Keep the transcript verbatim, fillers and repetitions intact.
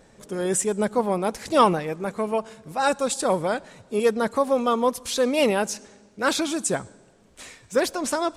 które jest jednakowo natchnione, jednakowo wartościowe i jednakowo ma moc przemieniać nasze życia. Zresztą sama